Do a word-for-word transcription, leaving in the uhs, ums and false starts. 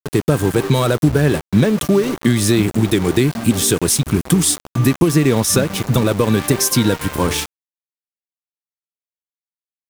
jetez pas vos vêtements à la poubelle. Même troués, usés ou démodés, ils se recyclent tous. Déposez-les en sac dans la borne textile la plus proche.